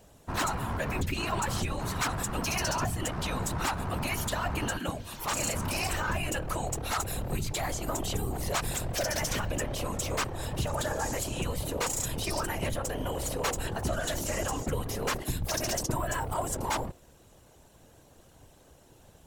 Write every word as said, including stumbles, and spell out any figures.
Huh, reppin' P on my shoes. Huh, don't get lost in the juice. Huh, don't get stuck in the loop. Fuck it, let's get high in the coupe. Huh, which gas you gon' choose? Uh, put her let's hop in a choo-choo. Show her the life that she used to. She wanna edge up the news too. I told her let's set it on Bluetooth. Fuck it, let's do it like old school.